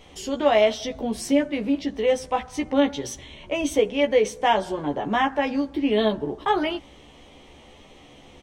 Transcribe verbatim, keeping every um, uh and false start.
Sudoeste com cento e vinte e três participantes. Em seguida está a Zona da Mata e o Triângulo, além